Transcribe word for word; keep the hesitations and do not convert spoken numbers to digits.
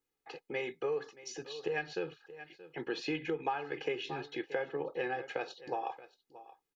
may both substantive and procedural modifications to federal antitrust law.